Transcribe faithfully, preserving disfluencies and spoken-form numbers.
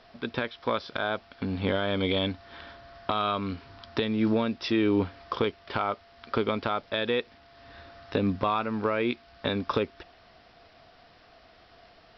the Text Plus app, and here I am again, um, then you want to click top, click on top edit, then bottom right, and click